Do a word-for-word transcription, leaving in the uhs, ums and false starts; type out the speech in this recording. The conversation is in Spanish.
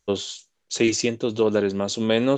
seiscientos dólares más o menos.